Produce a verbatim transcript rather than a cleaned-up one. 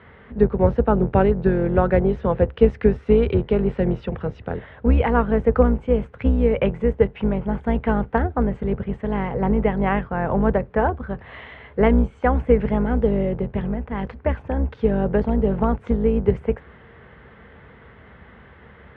de commencer par nous parler de l'organisme, en fait. Qu'est-ce que c'est et quelle est sa mission principale? Oui, alors ce comité Estrie existe depuis maintenant cinquante ans. On a célébré ça l'année dernière au mois d'octobre. La mission, c'est vraiment de, de permettre à toute personne qui a besoin de ventiler, de s'exprimer,